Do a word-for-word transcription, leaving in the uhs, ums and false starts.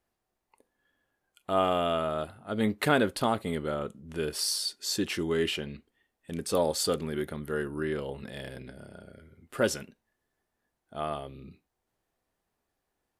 Uh, I've been kind of talking about this situation, and it's all suddenly become very real and uh, present. Um,